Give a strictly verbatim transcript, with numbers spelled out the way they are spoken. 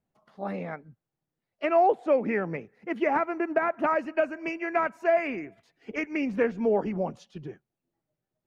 plan. And also hear me, if you haven't been baptized, it doesn't mean you're not saved. It means there's more he wants to do.